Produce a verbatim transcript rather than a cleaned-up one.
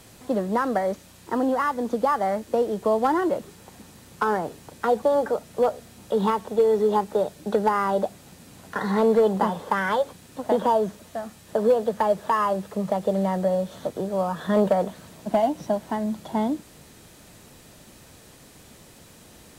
consecutive numbers, and when you add them together, they equal one hundred. All right. I think what we have to do is we have to divide one hundred by five, okay. because so. if we have to find five consecutive numbers that equal one hundred. Okay, so five to ten.